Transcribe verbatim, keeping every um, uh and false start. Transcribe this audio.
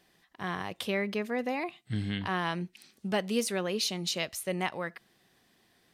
uh, caregiver there. Mm-hmm. Um, but these relationships, the network